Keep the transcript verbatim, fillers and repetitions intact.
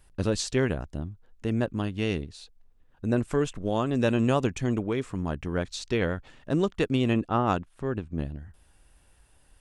As I stared at them, they met my gaze. And then first one and then another turned away from my direct stare and looked at me in an odd, furtive manner.